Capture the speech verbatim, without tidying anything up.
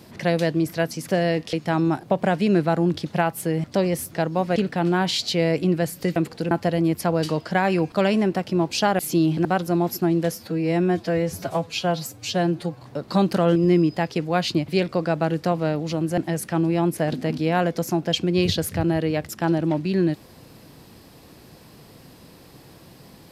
Krajowej Administracji, tam poprawimy warunki pracy. To jest skarbowe, kilkanaście inwestycji, w których na terenie całego kraju. Kolejnym takim obszarem, bardzo mocno inwestujemy, to jest obszar sprzętu kontrolnymi, takie właśnie wielkogabarytowe urządzenia skanujące R T G, ale to są też mniejsze skanery, jak skaner mobilny.